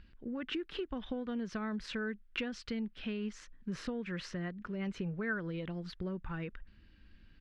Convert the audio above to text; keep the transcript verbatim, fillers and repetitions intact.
"Would you keep a hold on his arm, sir, just in case?" the soldier said, glancing warily at Ulf's blowpipe.